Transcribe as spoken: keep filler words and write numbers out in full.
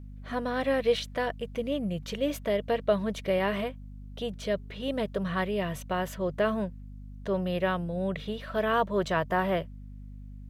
हमारा रिश्ता इतने निचले स्तर पर पहुँच गया है कि जब भी मैं तुम्हारे आस पास होता हूँ तो मेरा मूड ही खराब हो जाता है।